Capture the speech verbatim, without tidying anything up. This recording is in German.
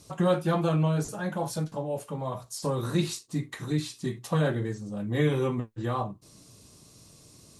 gehört, die haben da ein neues Einkaufszentrum aufgemacht. Soll richtig, richtig teuer gewesen sein. Mehrere Milliarden.